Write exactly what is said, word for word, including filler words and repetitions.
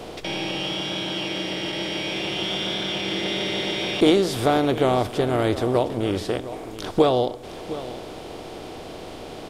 Is Van de Graaff generator rock music? Well,